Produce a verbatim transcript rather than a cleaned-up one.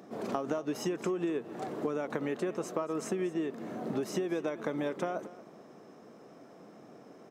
او دا دوسیې ټولې و دا کمیټې ته سپارل شوي دي. دوسیې به دا کمیټه